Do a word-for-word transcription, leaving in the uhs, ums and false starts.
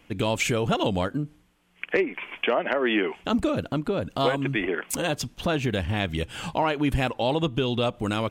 The Golf Show. Hello, Martin. Hey, John, how are you? I'm good. I'm good. Glad um, to be here. It's a pleasure to have you. All right, we've had all of the build-up. We're now